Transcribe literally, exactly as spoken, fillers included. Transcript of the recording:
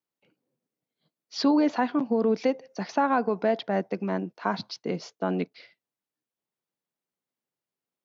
Сүүгээ саяхан хөөрүүлээд загсаагаагүй байж байдаг маань таарч дээ ёстой нэг.